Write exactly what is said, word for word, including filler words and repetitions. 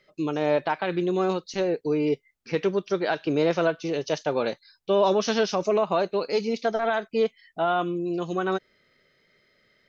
মানে টাকার বিনিময়ে হচ্ছে ওই ঘেটুপুত্রকে আর কি মেরে ফেলার চে- চেষ্টা করে। তো অবশেষে সফল হয়। তো এই জিনিসটা দ্বারা আর কি আহ হুমায়ুন